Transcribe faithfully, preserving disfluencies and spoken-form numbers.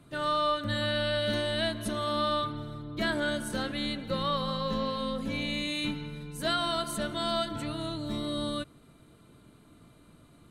شان تو گه زمین گاهی ز آسمان جوی